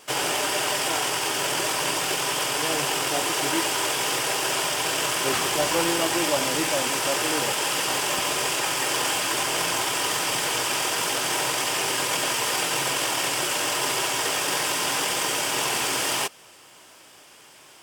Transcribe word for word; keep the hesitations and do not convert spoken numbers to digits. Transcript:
Satu kiri. Satu ni lagi gua nari tahu satu ni.